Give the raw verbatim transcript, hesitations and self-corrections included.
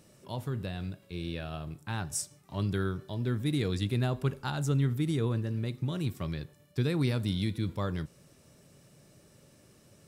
offer them a um, ads on their, on their videos. You can now put ads on your video and then make money from it. Today we have the YouTube partner.